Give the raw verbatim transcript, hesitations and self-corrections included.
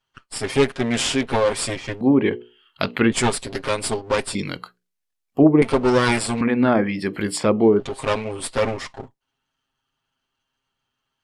с эффектами шика во всей фигуре, от прически до концов ботинок. Публика была изумлена, видя пред собой эту хромую старушку.